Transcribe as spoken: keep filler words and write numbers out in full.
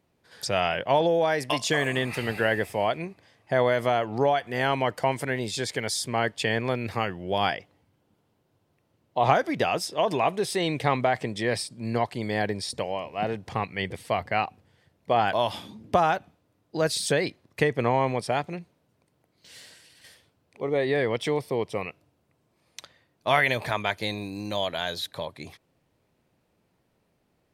So I'll always be tuning in for McGregor fighting. However, right now, am I confident he's just going to smoke Chandler? No way. I hope he does. I'd love to see him come back and just knock him out in style. That'd pump me the fuck up. But, oh. but let's see. Keep an eye on what's happening. What about you? What's your thoughts on it? I reckon he'll come back in not as cocky.